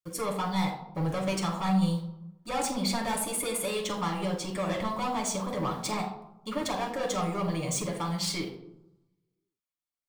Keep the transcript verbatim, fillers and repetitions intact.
合作方案，我们都非常欢迎。邀请你上到 C C S A 中华育幼机构儿童关怀协会的网站，你会找到各种与我们联系的方式。